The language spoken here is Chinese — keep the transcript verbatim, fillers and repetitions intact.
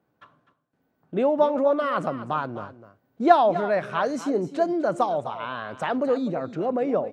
刘邦说：“那怎么办呢？要是这韩信真的造反，咱不就一点辙没有